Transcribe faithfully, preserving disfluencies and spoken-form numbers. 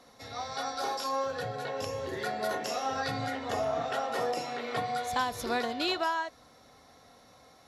સાસવડની વાત